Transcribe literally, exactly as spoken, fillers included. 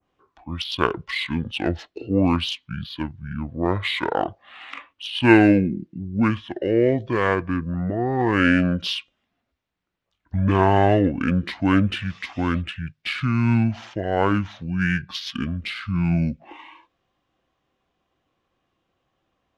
perceptions, of course, vis-a-vis Russia. So, with all that in mind, now in twenty twenty-two, five weeks into